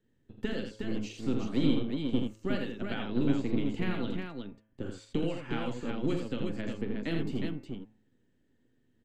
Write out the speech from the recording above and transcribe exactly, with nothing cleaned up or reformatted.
This, which Sima he fretted about losing talent. The storehouse of wisdom has been emptied.